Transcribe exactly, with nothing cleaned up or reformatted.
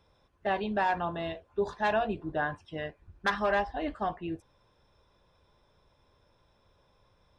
در این برنامه دخترانی بودند که مهارت‌های کامپیوتر